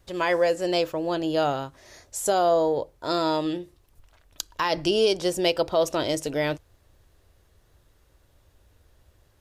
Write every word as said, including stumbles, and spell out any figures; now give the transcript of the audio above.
might resonate for one of y'all. So um I did just make a post on Instagram